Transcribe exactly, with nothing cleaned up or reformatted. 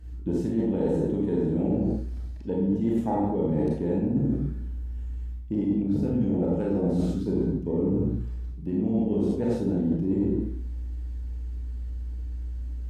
de célébrer à cette occasion l'amitié franco-américaine, et nous saluons la présence sous cette coupole des nombreuses personnalités